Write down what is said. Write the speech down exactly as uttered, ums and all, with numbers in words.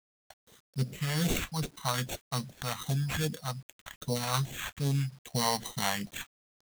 The parish was part of the hundred of Glaston Twelve Sides.